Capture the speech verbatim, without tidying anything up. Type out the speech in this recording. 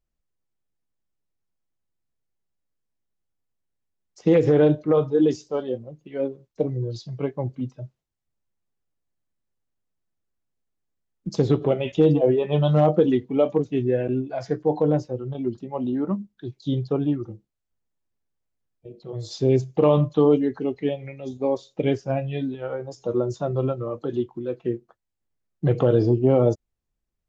Sí, ese era el plot de la historia, ¿no? Que iba a terminar siempre con Pita. Se supone que ya viene una nueva película porque ya el- hace poco lanzaron el último libro, el quinto libro. Entonces pronto, yo creo que en unos dos, tres años ya van a estar lanzando la nueva película que me parece que va a